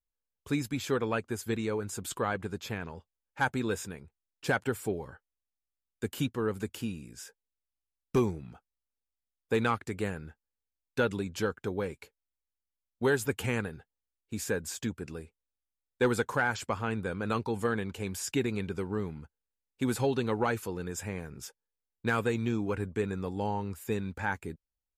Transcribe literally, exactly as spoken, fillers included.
Please be sure to like this video and subscribe to the channel. Happy listening. Chapter four. The Keeper of the Keys. Boom. They knocked again. Dudley jerked awake. "Where's the cannon?" he said stupidly. There was a crash behind them, and Uncle Vernon came skidding into the room. He was holding a rifle in his hands. Now they knew what had been in the long, thin package.